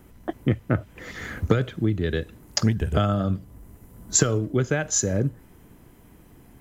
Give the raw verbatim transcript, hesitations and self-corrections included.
But we did it. We did it. Um, so with that said,